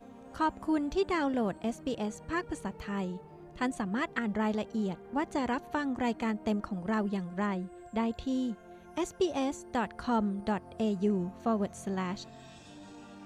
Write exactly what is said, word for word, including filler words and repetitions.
ขอบคุณที่ดาวน์โหลด เอส บี เอส ภาคภาษาไทยท่านสามารถอ่านรายละเอียดว่าจะรับฟังรายการเต็มของเราอย่างไรได้ที่ เอส บี เอส ดอท คอม ดอท เอ ยู ฟอร์วาร์ด สแลช